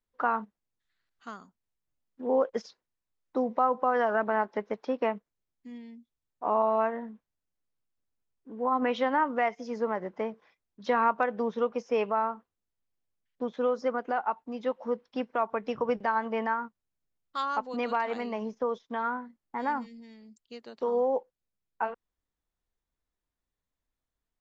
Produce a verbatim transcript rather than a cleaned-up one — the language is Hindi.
का। हाँ। वो स्तूपा उपा ज्यादा बनाते थे, ठीक है। हम्म। और वो हमेशा ना वैसी चीजों में रहते थे जहां पर दूसरों की सेवा, दूसरों से मतलब अपनी जो खुद की प्रॉपर्टी को भी दान देना, हाँ वो अपने तो था बारे में ही। नहीं सोचना, है हम्म ना। हम्म हम्म, ये तो था। तो